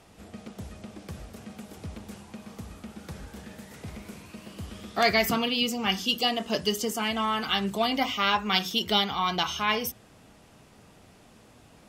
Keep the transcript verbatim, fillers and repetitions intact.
Alright guys, so I'm going to be using my heat gun to put this design on. I'm going to have my heat gun on the high